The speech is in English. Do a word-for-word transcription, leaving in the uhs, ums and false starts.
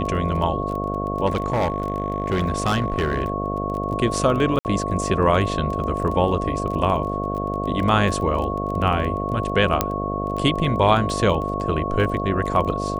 during the moult, while the cock, during the same period, will give so little of his consideration to the frivolities of love, that you may as well, nay, much better, keep him by himself till he perfectly recovers.